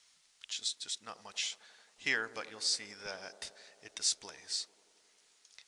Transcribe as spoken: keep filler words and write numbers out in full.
Just, just not much here, but you'll see that it displays.